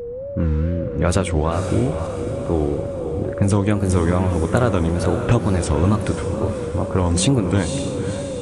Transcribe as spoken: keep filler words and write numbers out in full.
음, 여자 좋아하고 또 근석이 형 근석이 형 하고 따라다니면서 옥타곤에서 음악도 듣고 막 그런 친구인데